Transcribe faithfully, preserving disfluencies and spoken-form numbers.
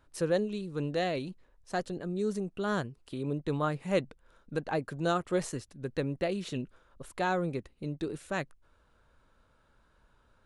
Suddenly one day, such an amusing plan came into my head that I could not resist the temptation of carrying it into effect.